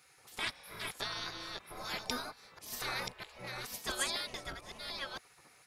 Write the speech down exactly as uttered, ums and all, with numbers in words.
Water, sun, stars,